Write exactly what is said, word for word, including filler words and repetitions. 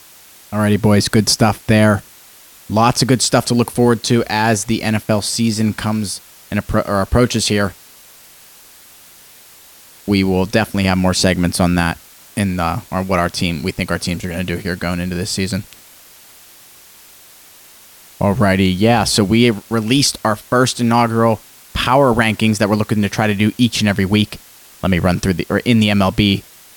Alrighty, boys. Good stuff there. Lots of good stuff to look forward to as the N F L season comes and appro- or approaches here. We will definitely have more segments on that in the, or what our team, we think our teams are going to do here going into this season. Alrighty, yeah, so we released our first inaugural power rankings that we're looking to try to do each and every week. Let me run through the, or in the M L B.